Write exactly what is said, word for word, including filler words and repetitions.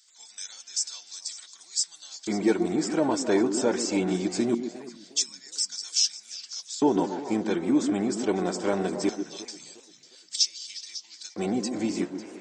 Премьер-министром остается Арсений Яценюк. Человек, сказавший нет Кобзону, интервью с министром иностранных дел. В Чехии требует отменить визит.